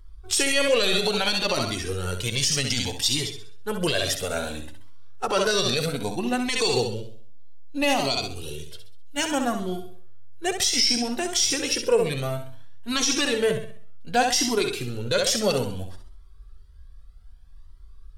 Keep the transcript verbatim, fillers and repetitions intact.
Σε για μου λαλή του μπορεί να μην το απαντήσω, να κινήσουμε και υποψίες. Να μου λαλείς τώρα λαλή του. Απαντά το τηλέφωνο η κοκούλα, ναι κόκο μου. Ναι αγάπη μου λαλή του. Ναι μάνα μου. Ναι ψυχή μου, εντάξει δεν έχει πρόβλημα. Να σε περιμένω. Εντάξει μουρέκι μου, εντάξει μωρό μου.